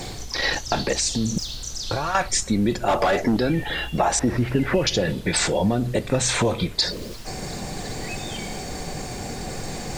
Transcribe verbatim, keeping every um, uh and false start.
Am besten fragt die Mitarbeitenden, was sie sich denn vorstellen, bevor man etwas vorgibt.